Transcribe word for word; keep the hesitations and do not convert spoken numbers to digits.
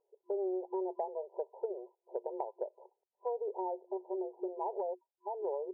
bringing an abundance of trees to the market. For the ag information network, I'm Lori